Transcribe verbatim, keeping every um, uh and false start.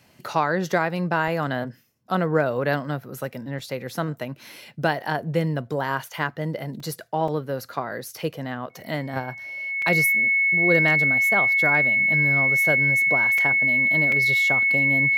cars driving by on a on a road. I don't know if it was like an interstate or something, but uh, then the blast happened and just all of those cars taken out. And uh, I just would imagine myself driving and then all of a sudden this blast happening, and it was just shocking. And